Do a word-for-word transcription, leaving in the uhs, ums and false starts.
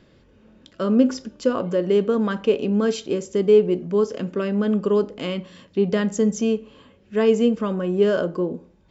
A mixed picture of the labour market emerged yesterday with both employment growth and redundancies rising from a year ago